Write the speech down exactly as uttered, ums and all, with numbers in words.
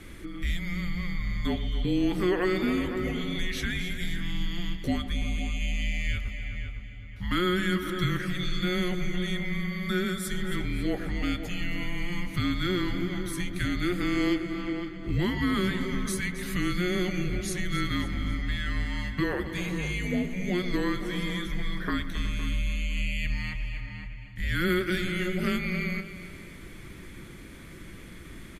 إن الله على كل شيء قدير. ما يفتح الله للناس من رحمة فلا ممسك لها وما يمسك فلا مرسل له من بعده وهو العزيز الحكيم. يا أيها